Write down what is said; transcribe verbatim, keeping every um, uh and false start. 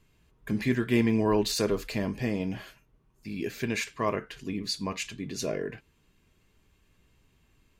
Computer Gaming World said of Campaign, "The finished product leaves much to be desired".